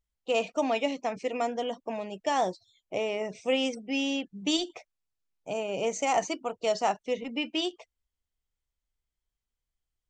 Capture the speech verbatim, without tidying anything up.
que es como ellos están firmando los comunicados. Eh, Frisbee Big, eh, ese así, porque, o sea, Frisbee Big